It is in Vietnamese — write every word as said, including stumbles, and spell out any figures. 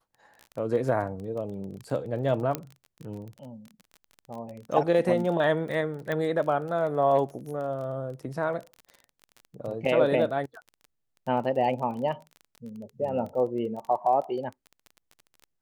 Nó dễ dàng chứ còn sợ nhắn nhầm lắm. Ừ. Ừ. Rồi Ok, thế còn nhưng mà em em em nghĩ đáp án uh, lò cũng uh, chính xác đấy. Rồi, ok chắc là đến ok lượt anh. À, thế để anh hỏi nhá. Ừ, Để xem là câu gì nó khó khó tí nào.